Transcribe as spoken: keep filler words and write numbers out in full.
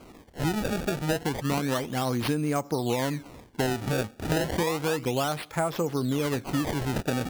Jesus is with his men right now. He's in the upper room. They've had Passover, the last Passover meal that Jesus is going to